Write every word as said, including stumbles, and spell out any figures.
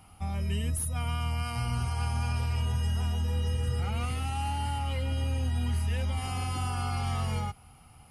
Alisa